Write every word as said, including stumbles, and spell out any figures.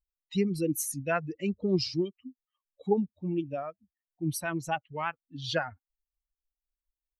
temos a necessidade de, em conjunto, como comunidade, começarmos a atuar já.